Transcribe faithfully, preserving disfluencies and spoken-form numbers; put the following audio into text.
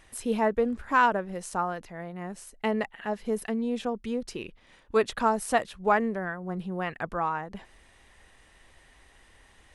He had been proud of his solitariness and of his unusual beauty, which caused such wonder when he went abroad.